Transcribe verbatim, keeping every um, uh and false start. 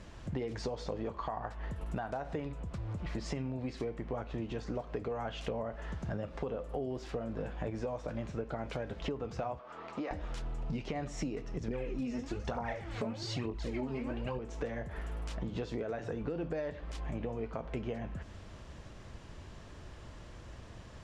the exhaust of your car. Now that thing, if you've seen movies where people actually just lock the garage door and then put a hose from the exhaust and into the car and try to kill themselves, yeah, you can't see it. It's very easy to die from C O two. You won't even know it's there, and you just realize that you go to bed and you don't wake up again.